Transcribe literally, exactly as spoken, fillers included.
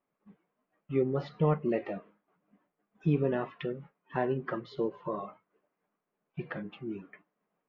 You must not let up, even after having come so far, he continued.